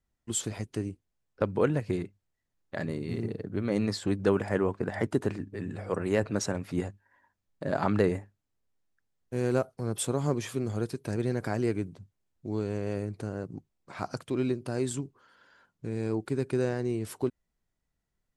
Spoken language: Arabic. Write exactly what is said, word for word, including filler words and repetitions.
فلوس في الحتة دي. طب بقول لك ايه، يعني مم. بما ان السويد دولة حلوة وكده، حتة ال- الحريات مثلا فيها آه، عاملة ايه؟ إيه لا، انا بصراحه بشوف ان حريه التعبير هناك عاليه جدا، وانت حقك تقول اللي انت عايزه. إيه وكده كده يعني في كل